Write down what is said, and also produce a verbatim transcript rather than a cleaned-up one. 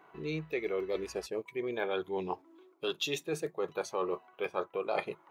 ni integró organización criminal alguno. El chiste se cuenta solo, resaltó Laje.